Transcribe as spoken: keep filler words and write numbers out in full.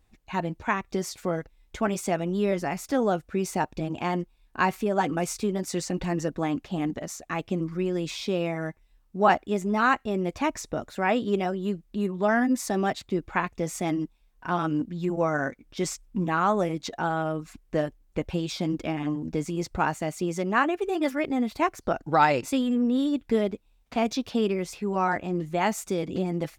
having practiced for twenty-seven years, I still love precepting. And I feel like my students are sometimes a blank canvas. I can really share what is not in the textbooks, right? You know, you, you learn so much through practice and um, your just knowledge of the the patient and disease processes, and not everything is written in a textbook. Right. So you need good educators who are invested in the